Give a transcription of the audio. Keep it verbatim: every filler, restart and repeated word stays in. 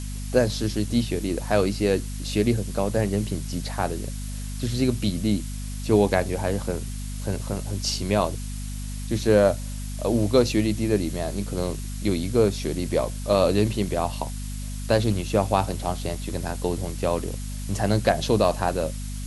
但是是低学历的，还有一些学历很高但是人品极差的人，就是这个比例，就我感觉还是很很很很奇妙的。就是呃五个学历低的里面，你可能有一个学历比较呃人品比较好，但是你需要花很长时间去跟他沟通交流，你才能感受到他的